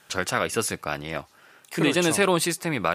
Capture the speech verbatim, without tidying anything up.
절차가 있었을 거 아니에요. 근데 그렇죠. 이제는 새로운 시스템이